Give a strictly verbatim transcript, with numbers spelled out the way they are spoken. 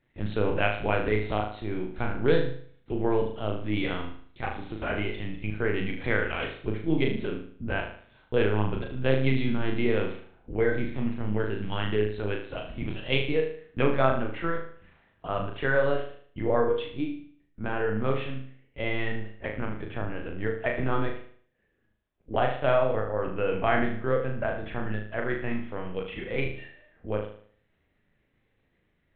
And so that's why they sought to kind of rid the world of the um, Catholic society and, and create a new paradise, which we'll get into that later on. But th- that gives you an idea of where he's coming from, where his mind is. So it's uh, he was an atheist, no God, no truth, uh, materialist, you are what you eat, matter and motion, and economic determinism. Your economic lifestyle or, or the environment you grew up in, that determines everything from what you ate, what